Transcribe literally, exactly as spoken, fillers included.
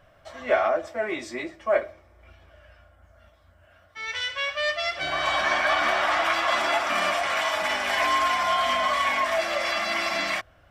Yeah, it's very easy. Try it.